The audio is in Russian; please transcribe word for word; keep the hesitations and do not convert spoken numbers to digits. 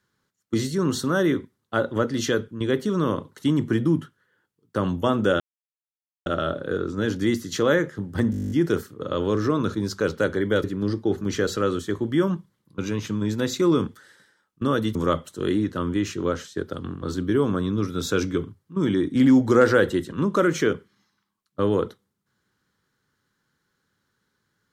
В позитивном сценарии, в отличие от негативного, к тебе не придут там банда, знаешь, двести человек, бандитов, вооруженных, и не скажут: так, ребята, этих мужиков мы сейчас сразу всех убьем, женщин мы изнасилуем, ну, а дети в рабство, и там вещи ваши все там заберем, а не нужно сожгем. Ну, или, или угрожать этим. Ну, короче, вот.